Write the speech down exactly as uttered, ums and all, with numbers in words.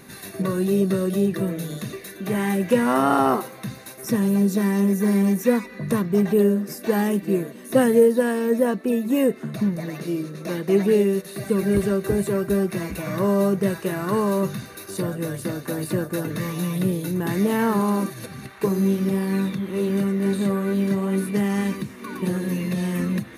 멀리 멀리 걷는 달고 Saya saya saya saya tapi do strike you saya saya tapi you tapi you sogo sogo sogo dakao dakao sogo sogo sogo nani mana o